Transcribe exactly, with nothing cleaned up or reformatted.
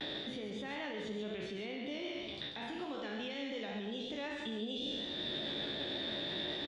en sala del señor presidente, así como también de las ministras y ministros